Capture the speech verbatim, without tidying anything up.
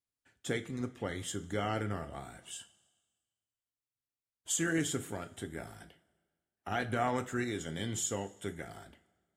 taking the place of God in our lives. Serious affront to God. Idolatry is an insult to God.